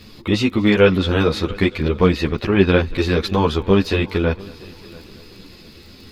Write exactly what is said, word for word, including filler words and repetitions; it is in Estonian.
Isikukirjeldus on edastatud kõikidele politseipatrullidele, kes lisaks noorsoopolitseinikele